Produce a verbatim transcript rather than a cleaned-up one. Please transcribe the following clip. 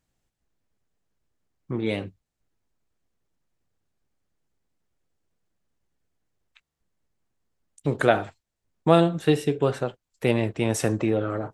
Bien. Claro. Bueno, sí, sí, puede ser. Tiene, tiene sentido, la verdad.